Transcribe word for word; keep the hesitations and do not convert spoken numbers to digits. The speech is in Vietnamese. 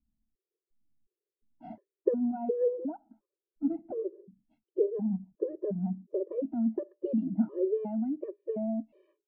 Từng ngày vì mất biết được chỉ là cuối tuần sẽ thấy tôi xách cái điện thoại ra quán cà phê